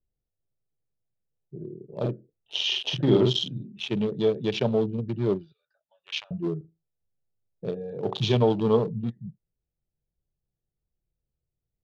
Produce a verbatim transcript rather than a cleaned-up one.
Eee, ç çıkıyoruz. Şimdi ya yaşam olduğunu biliyoruz zaten. Yaşam diyorum. Eee, oksijen olduğunu bi